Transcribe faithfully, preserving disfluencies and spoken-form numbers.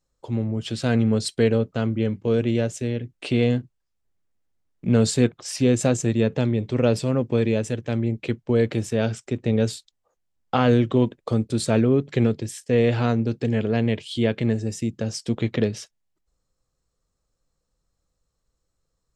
como muchos ánimos, pero también podría ser que no sé si esa sería también tu razón o podría ser también que puede que seas que tengas algo con tu salud que no te esté dejando tener la energía que necesitas. ¿Tú qué crees?